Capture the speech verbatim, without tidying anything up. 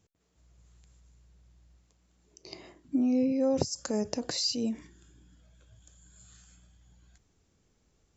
нью йоркское такси